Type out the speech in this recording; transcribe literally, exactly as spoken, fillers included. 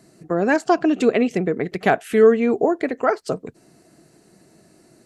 That's not going to do anything but make the cat fear you or get aggressive.